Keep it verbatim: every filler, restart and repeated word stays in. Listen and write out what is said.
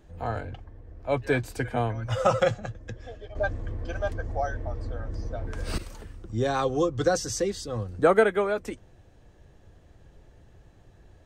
All right. Updates to come. Get him, at, get him at the choir concert on Saturday. Yeah, I would, but that's the safe zone. Y'all got to go out to